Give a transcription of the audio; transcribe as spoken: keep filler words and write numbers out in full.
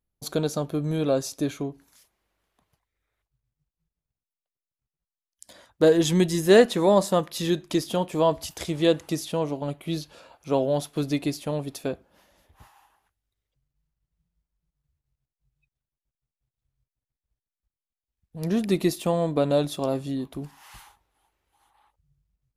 On se connaisse un peu mieux là, si t'es chaud. Bah, je me disais, tu vois, on se fait un petit jeu de questions, tu vois, un petit trivia de questions, genre un quiz, genre où on se pose des questions vite fait. Juste des questions banales sur la vie et tout.